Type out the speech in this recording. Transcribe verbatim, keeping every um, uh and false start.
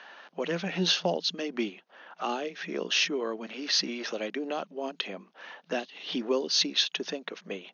Whatever his faults may be, I feel sure when he sees that I do not want him, that he will cease to think of me,